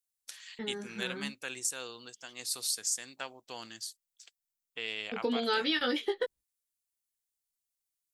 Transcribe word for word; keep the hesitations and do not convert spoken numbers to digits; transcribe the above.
y tener Ajá. mentalizado dónde están esos sesenta botones, eh, Como un aparte, avión.